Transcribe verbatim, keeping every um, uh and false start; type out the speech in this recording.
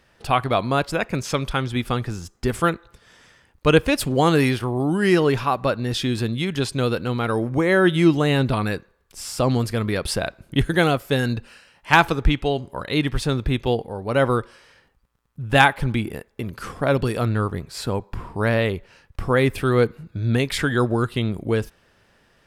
talk about much. That can sometimes be fun because it's different. But if it's one of these really hot button issues and you just know that no matter where you land on it, someone's going to be upset. You're going to offend half of the people or eighty percent of the people or whatever. That can be incredibly unnerving. So pray, pray through it. Make sure you're working with